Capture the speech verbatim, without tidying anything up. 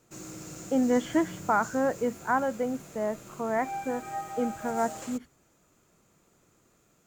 In der Schriftsprache ist allerdings der korrekte Imperativ